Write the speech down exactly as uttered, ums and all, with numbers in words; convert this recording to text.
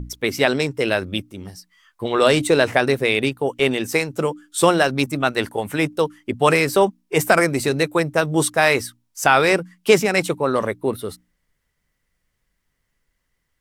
especialmente las víctimas. Como lo ha dicho el alcalde Federico, en el centro son las víctimas del conflicto y por eso esta rendición de cuentas busca eso, saber qué se han hecho con los recursos.